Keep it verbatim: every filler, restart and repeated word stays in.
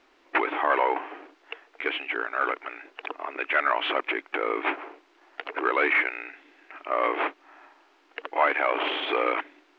with Harlow, Kissinger, and Ehrlichman on the general subject of the relation of White House uh,